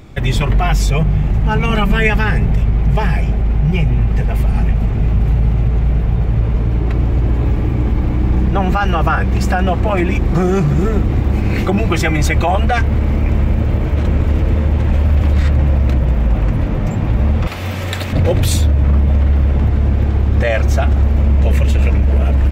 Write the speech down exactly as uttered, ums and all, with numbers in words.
di sorpasso, allora vai avanti, vai, niente da fare. Non vanno avanti, stanno poi lì. Comunque siamo in seconda. Ops. Terza, o forse solo in quarta.